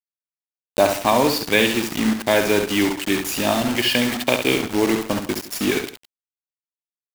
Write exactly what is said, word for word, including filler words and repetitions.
Das Haus, welches ihm Kaiser Diokletian geschenkt hatte, wurde konfisziert.